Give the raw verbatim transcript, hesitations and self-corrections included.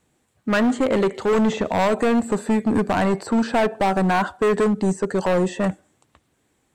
Manche elektronische Orgeln verfügen über eine zuschaltbare Nachbildung dieser Geräusche.